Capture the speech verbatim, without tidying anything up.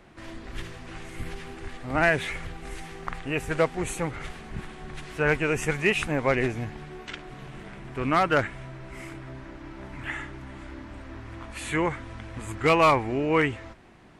Знаешь, если, допустим, у тебя какие-то сердечные болезни, то надо все с головой